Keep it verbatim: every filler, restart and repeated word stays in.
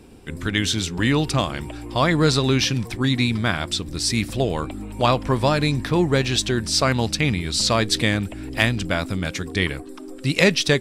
It produces real-time, high-resolution three D maps of the seafloor while providing co-registered simultaneous side scan and bathymetric data. The Edge Tech